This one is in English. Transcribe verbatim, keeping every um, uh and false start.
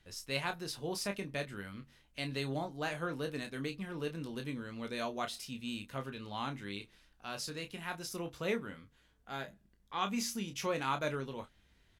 They have this whole second bedroom, and they won't let her live in it. They're making her live in the living room where they all watch T V covered in laundry, uh, so they can have this little playroom. Uh, obviously, Choi and Abed are a little...